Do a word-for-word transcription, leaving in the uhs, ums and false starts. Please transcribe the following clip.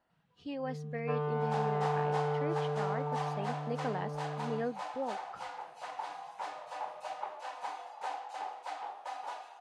He was buried in the nearby churchyard of Saint Nicholas, Millbrook.